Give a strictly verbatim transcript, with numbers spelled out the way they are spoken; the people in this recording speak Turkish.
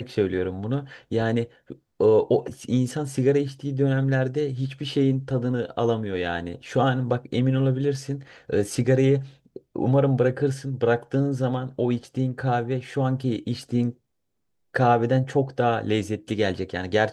söylüyorum bunu. Yani o, o insan sigara içtiği dönemlerde hiçbir şeyin tadını alamıyor yani. Şu an bak emin olabilirsin, e, sigarayı umarım bırakırsın. Bıraktığın zaman o içtiğin kahve şu anki içtiğin kahveden çok daha lezzetli gelecek yani.